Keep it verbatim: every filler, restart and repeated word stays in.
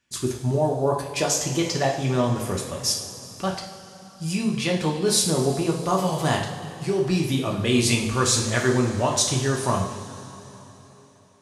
with more work just to get to that email in the first place. But you, gentle listener, will be above all that. You'll be the amazing person everyone wants to hear from.